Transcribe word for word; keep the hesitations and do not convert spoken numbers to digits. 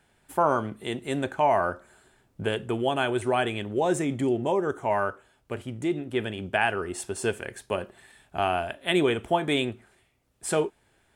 firm in, in the car that the one I was riding in was a dual motor car, but he didn't give any battery specifics. But uh, anyway, the point being, so